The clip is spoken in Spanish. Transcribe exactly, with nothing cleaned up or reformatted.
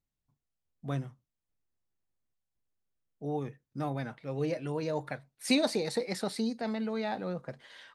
Bueno, uy, no, bueno, lo voy a, lo voy a buscar. Sí o sí, eso, eso sí también lo voy a, lo voy a buscar.